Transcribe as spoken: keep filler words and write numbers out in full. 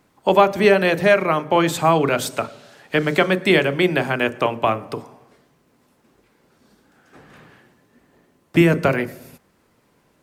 ovat vieneet Herran pois haudasta, emmekä me tiedä, minne hänet on pantu. Pietari